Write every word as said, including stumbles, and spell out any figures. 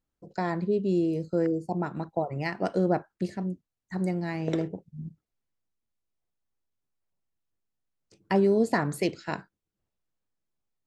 ประสบการณ์ที่พี่บีเคยสมัครมาก่อนอย่างเงี้ยว่าเออแบบมีคำทำยังไงอะไรพวกนี้อายุสามสิบค่ะ